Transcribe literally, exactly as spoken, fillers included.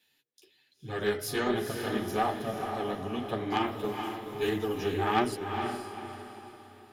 La reazione catalizzata dalla glutammato deidrogenasi